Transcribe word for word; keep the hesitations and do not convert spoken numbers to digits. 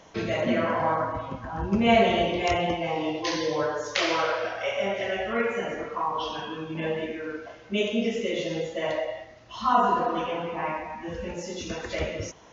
that there are uh, many, many, many rewards for, and, and a great sense of accomplishment when you know that you're making decisions that positively impact the constituent states.